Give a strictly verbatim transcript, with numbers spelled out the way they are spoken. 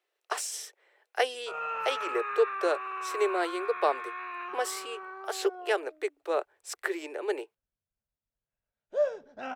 ꯑꯁ! ꯑꯩ ꯑꯩꯒꯤ ꯂꯦꯞꯇꯣꯞꯇ ꯁꯤꯅꯦꯃꯥ ꯌꯦꯡꯕ ꯄꯥꯝꯗꯦ꯫ ꯃꯁꯤ ꯑꯁꯨꯛ ꯌꯥꯝꯅ ꯄꯤꯛꯄ ꯁ꯭ꯀ꯭ꯔꯤꯟ ꯑꯃꯅꯤ꯫